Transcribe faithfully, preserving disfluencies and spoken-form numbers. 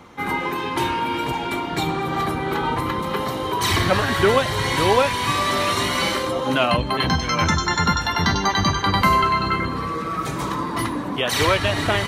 Come on, do it, do it. No, didn't do it. Yeah, do it next time.